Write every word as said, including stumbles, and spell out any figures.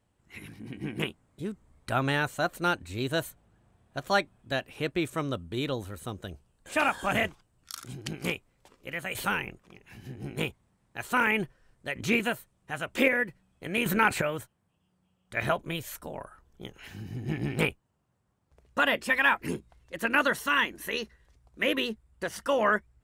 You dumbass, that's not Jesus. That's like that hippie from the Beatles or something. Shut up, butthead! It is a sign. A sign that Jesus has appeared in these nachos to help me score. Butthead, check it out. It's another sign, see? Maybe to score